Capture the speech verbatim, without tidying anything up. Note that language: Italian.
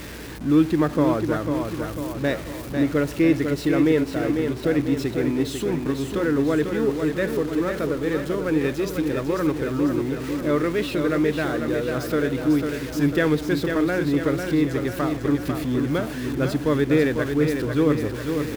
L'ultima cosa, L'ultima cosa. Beh, beh, Nicolas Cage che si lamenta, il produttore dice che nessun produttore lo vuole più ed è fortunato ad avere giovani registi che lavorano per lui. È un rovescio della medaglia, la storia di cui sentiamo spesso parlare di Nicolas Cage che fa brutti film, la si può vedere da questo giorno